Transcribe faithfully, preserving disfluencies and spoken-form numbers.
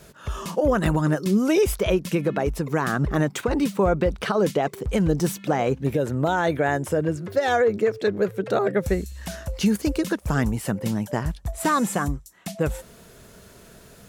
Oh, and I want at least eight gigabytes of RAM and a twenty-four bit color depth in the display because my grandson is very gifted with photography. Do you think you could find me something like that? Samsung, the f-